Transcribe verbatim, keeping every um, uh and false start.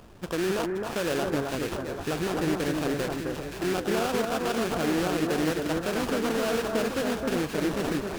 Camila suele las mejores, las más interesantes. Inmaculada Botarga nos ayuda a entender las caras enfermedades fuertes de los diferentes